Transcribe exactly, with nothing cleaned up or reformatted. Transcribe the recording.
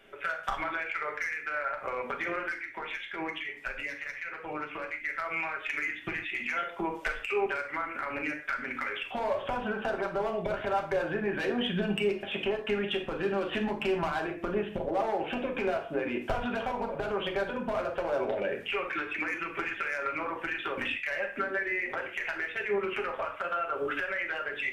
عمله شروع کړې ده په دې ورځ کې کوشش کوو چې د دې اخیرا په ولسوالۍ کې هم سیمه‌ییز پولیس ایجاد کو ترڅو د امن امنیت تامین کړي شي. خو تاسو د څرګندونو برخلاف بیا ځینې ځایونه چې شکایت کوي چې په ځینو سیمو کې محلي پولیس په غلا او شتو کې لاس لري. تاسو د خلکو د شکایتونو په اړه څه ویل غواړئ؟ څوک له سیمه‌ییزو پولیسو یا له نورو پولیسو شکایت نه لري، بلکې همیشه د ولسونو خواسته ده د غوښتنه یې دا ده چې